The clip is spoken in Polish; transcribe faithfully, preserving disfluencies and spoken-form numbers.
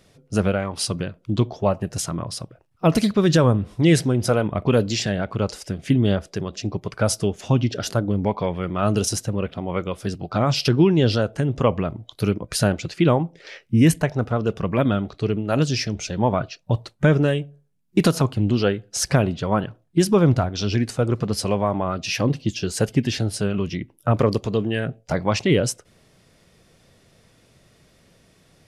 zawierają w sobie dokładnie te same osoby. Ale tak jak powiedziałem, nie jest moim celem akurat dzisiaj, akurat w tym filmie, w tym odcinku podcastu wchodzić aż tak głęboko w meandry systemu reklamowego Facebooka, szczególnie, że ten problem, który opisałem przed chwilą, jest tak naprawdę problemem, którym należy się przejmować od pewnej i to całkiem dużej skali działania. Jest bowiem tak, że jeżeli Twoja grupa docelowa ma dziesiątki czy setki tysięcy ludzi, a prawdopodobnie tak właśnie jest,